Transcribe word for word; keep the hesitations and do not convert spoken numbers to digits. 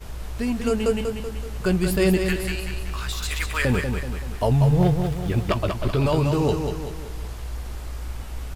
దీంట్లో కనిపిస్తాయని ఆశ్చర్యపోయాను. అమ్మో, ఎంత అద్భుతంగా ఉందో!